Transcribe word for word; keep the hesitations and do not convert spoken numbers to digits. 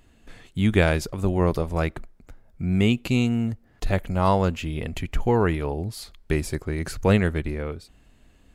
you guys of the world of like making technology and tutorials, basically explainer videos,